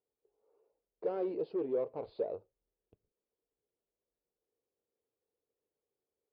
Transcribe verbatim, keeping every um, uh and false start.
Gai yswirio'r parsel?